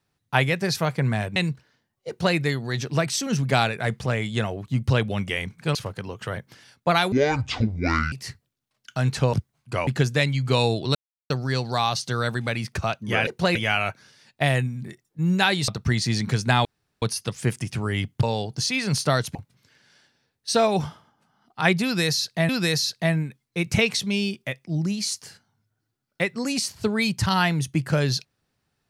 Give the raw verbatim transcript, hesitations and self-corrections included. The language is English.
I get this fucking Madden, and it played the original. Like, as soon as we got it, I play, you know, you play one game. This fucking looks right. But I want to wait until go. Because then you go, let the real roster, everybody's cut. Yeah, right. Play yada. And now you start the preseason because now it's the fifty-three pull. The season starts. So I do this and do this, and it takes me at least, at least three times because